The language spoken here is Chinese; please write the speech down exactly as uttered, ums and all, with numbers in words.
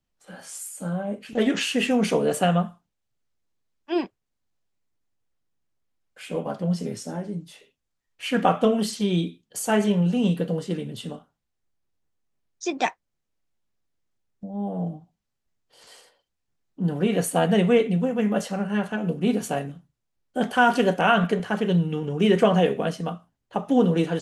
在塞，是在用是是用手在塞吗？嗯，手把东西给塞进去，是把东西塞进另一个东西里面去吗？是的。哦，努力的塞，那你为你为为什么要强调他要他要努力的塞呢？那他这个答案跟他这个努努力的状态有关系吗？他不努力，他就